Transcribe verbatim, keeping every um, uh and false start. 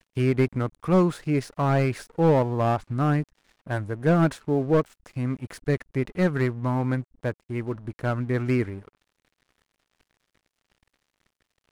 He did not close his eyes all last night, and the guards who watched him expected every moment that he would become delirious.